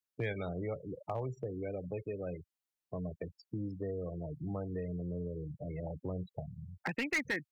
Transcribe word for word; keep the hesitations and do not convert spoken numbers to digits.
Yeah, no, you. I always say you gotta book it like on like a Tuesday or like Monday in the middle of like at lunchtime. I think they said